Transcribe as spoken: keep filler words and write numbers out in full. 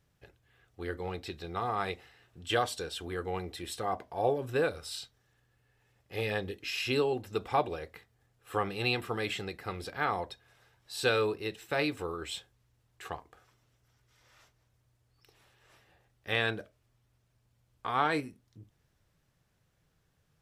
We are going to deny justice. We are going to stop all of this and shield the public from any information that comes out so it favors Trump. And I